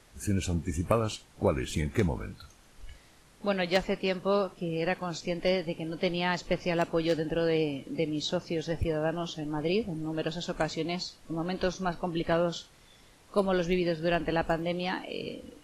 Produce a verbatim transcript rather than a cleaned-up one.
¿Acciones anticipadas cuáles y en qué momento? Bueno, yo hace tiempo que era consciente de que no tenía especial apoyo dentro de, de mis socios de Ciudadanos en Madrid, en numerosas ocasiones, en momentos más complicados como los vividos durante la pandemia. Eh,